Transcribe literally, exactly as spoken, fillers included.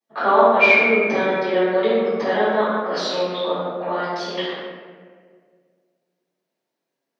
Umwaka w'amashuri utangira muri Mutarama ugasozwa mu Ukwakira